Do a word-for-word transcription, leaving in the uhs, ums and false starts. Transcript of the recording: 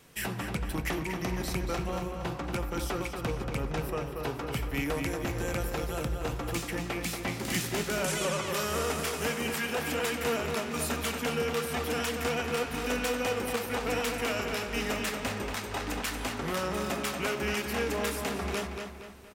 تو که بودی مثل بهار نفسات دارم نفرد بیا بری درخت قلبم تو که نیستی ریخت بردارم ببین چی قشنگ کردم مثل تو که لباسی تنگ کردم تو دل قلب سفره پنگ کردم بیا من لبه تراس موندم